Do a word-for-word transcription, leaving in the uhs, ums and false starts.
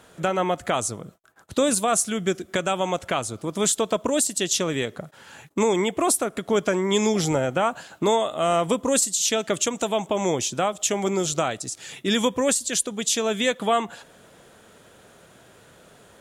когда нам отказывают. Кто из вас любит, когда вам отказывают? Вот вы что-то просите человека, ну, не просто какое-то ненужное, да, но э, вы просите человека в чем-то вам помочь, да, в чем вы нуждаетесь. Или вы просите, чтобы человек вам